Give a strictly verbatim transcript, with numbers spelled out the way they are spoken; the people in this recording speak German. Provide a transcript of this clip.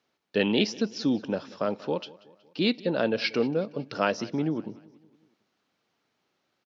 Der nächste Zug nach Frankfurt geht in eine Stunde und dreißig Minuten